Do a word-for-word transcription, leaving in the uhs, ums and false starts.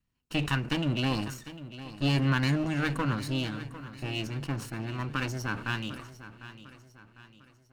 que canta en inglés y el man es muy reconocido, que dicen que usted el man parece satánico.